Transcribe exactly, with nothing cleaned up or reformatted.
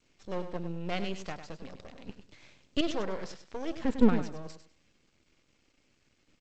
flowed the many steps of meal planning. Each order is fully customizable